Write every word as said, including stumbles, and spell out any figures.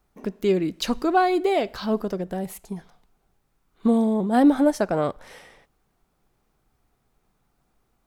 っていうより直売で買うことが大好きなの。もう前も話したかな。